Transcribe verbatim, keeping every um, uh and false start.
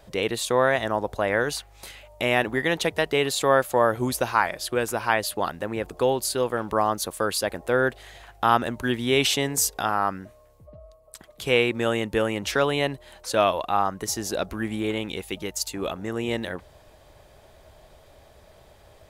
data store and all the players. And we're going to check that data store for who's the highest, who has the highest one. Then we have the gold, silver, and bronze, so first, second, third. Um, abbreviations, um, K, million, billion, trillion. So um, this is abbreviating if it gets to a million or